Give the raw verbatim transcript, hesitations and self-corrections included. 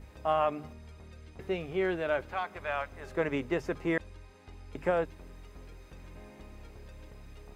Um, the thing here that I've talked about is going to be disappeared because